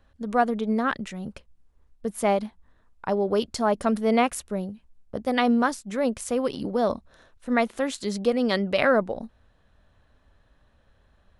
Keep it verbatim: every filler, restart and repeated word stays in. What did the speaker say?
The brother did not drink, but said, "I will wait till I come to the next spring, but then I must drink, say what you will, for my thirst is getting unbearable."